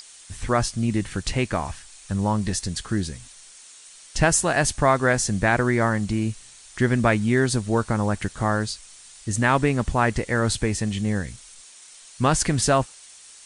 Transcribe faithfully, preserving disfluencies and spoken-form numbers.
the thrust needed for takeoff and long-distance cruising. Tesla's progress in battery R and D, driven by years of work on electric cars, is now being applied to aerospace engineering. Musk himself